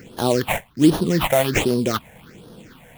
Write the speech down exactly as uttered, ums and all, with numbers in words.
Alex recently started seeing Doctor